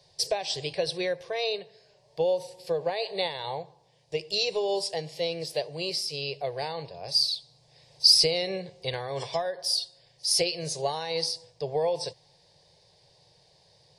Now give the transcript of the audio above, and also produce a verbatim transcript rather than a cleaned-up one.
especially because we are praying both for right now, the evils and things that we see around us, sin in our own hearts, Satan's lies, the world's